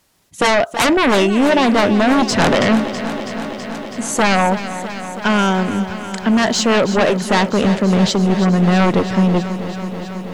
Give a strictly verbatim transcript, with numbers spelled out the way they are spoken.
So, Emily, you and I don't know each other. So, um, I'm not sure what exactly information you'd want to know to kind of